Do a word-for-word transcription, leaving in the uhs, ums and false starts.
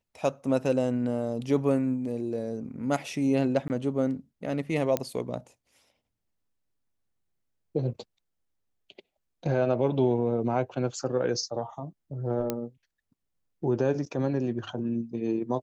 تحط مثلا جبن المحشية اللحمة جبن، يعني فيها بعض الصعوبات. فهمت. آه، أنا برضو معاك في نفس الرأي الصراحة. آه، وده اللي كمان اللي بيخلي